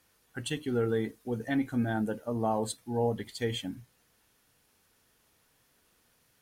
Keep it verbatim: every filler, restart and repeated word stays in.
particularly with any command that allows raw dictation.